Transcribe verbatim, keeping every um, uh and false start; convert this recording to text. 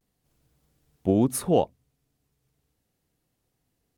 不错。